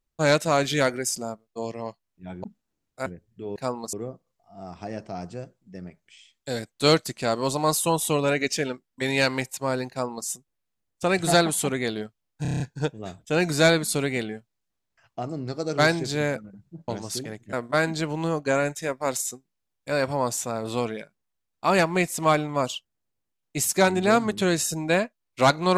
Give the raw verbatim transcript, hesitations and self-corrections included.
Hayat ağacı Yggdrasil abi. Doğru o. Yani Ha, evet, kalmasın. doğru. Aa, hayat ağacı demekmiş. Evet, dört iki abi. O zaman son sorulara geçelim. Beni yenme ihtimalin kalmasın. Sana güzel bir soru geliyor. Ulan. Sana güzel bir soru geliyor. Anıl ne kadar hırs yapıyorsun Bence bana. olması Versene. gerek. Ya bence bunu garanti yaparsın. Ya da yapamazsın abi, zor ya. Ama yapma ihtimalin var. İskandinav Zor mu? mitolojisinde Ragnarok